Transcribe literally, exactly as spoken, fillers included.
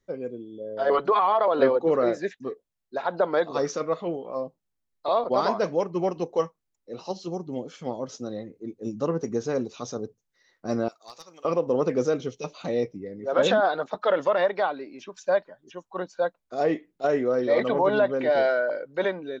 غير هيودوه اعاره ولا يودوه في اي الكوره. زفت لحد اما يكبر. هيسرحوه اه. اه وعندك طبعا. برضو برضو الكرة، الحظ برضو ما وقفش مع ارسنال، يعني ال- ال- ضربة الجزاء اللي اتحسبت، انا اعتقد من اغرب ضربات الجزاء اللي شفتها في حياتي، يعني يا فاهم. باشا انا مفكر الفار هيرجع ل- يشوف ساكا، يشوف كرة ساكا، اي ايوه ايوه انا لقيته برضو بيقول في لك بالي كده. آه، بيلين